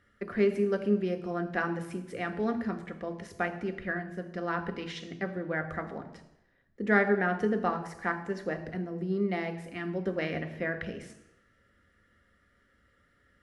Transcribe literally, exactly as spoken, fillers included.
the crazy-looking vehicle and found the seats ample and comfortable despite the appearance of dilapidation everywhere prevalent. The driver mounted the box, cracked his whip, and the lean nags ambled away at a fair pace.